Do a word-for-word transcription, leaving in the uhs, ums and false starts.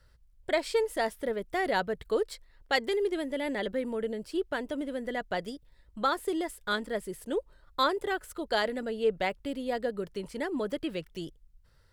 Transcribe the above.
Prussian శాస్త్రవేత్త Robert Koch, పద్దెనిమిది వందల నలభై మూడు నుంచి పంతొమ్మిది వందల పది బాసిల్లస్ ఆంత్రాసిస్ను ఆంత్రాక్స్కు కారణమయ్యే బ్యాక్టీరియాగా గుర్తించిన మొదటి వ్యక్తి.